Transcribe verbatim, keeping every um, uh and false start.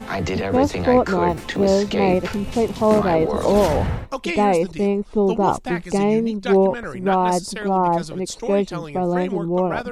I did everything I could to escape. A complete holiday to all. Okay, today is being filled up with games, walks, rides, rides, and excursions by land and water.